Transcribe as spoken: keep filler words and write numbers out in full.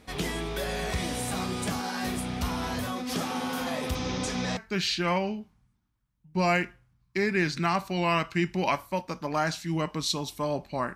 The show, but it is not for a lot of people. I felt that the last few episodes fell apart.